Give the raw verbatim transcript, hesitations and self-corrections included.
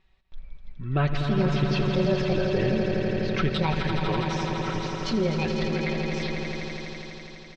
Maximum Future de notre label, Street Life Records, T N F Records.